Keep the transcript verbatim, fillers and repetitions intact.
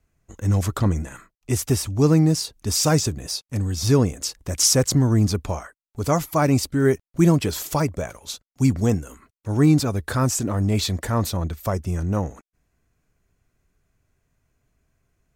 and overcoming them. It's this willingness, decisiveness, and resilience that sets Marines apart. With our fighting spirit, we don't just fight battles, we win them. Marines are the constant our nation counts on to fight the unknown.